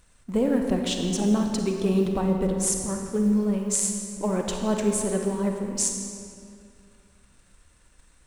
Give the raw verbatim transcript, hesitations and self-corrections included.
Their affections are not to be gained by a bit of sparkling lace or a tawdry set of livers.